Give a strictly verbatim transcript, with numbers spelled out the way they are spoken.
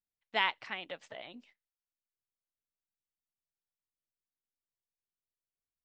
that kind of thing.